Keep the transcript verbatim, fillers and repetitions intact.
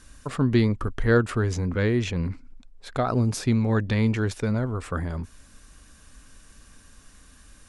Far from being prepared for his invasion, Scotland seemed more dangerous than ever for him.